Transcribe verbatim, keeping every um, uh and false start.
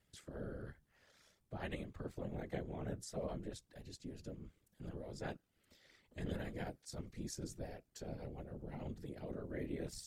for binding and purfling like I wanted, so I'm just I just used them in the rosette. And then I got some pieces that uh, went around the outer radius